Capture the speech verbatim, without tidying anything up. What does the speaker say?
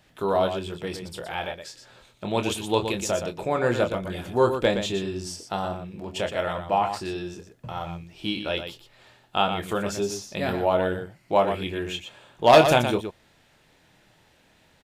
garages or basements or attics. And we'll just look inside the corners, up underneath workbenches. Um, we'll check out around boxes, um, heat, like um, your furnaces and your water water heaters. A lot of times you'll